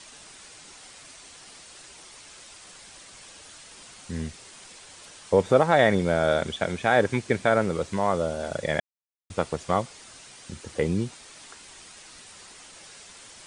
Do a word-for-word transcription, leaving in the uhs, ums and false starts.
مم. هو بصراحة يعني ما مش ع- مش عارف، ممكن فعلا ابقى اسمعه على يعني، أفتح واسمعه، انت فاهمني.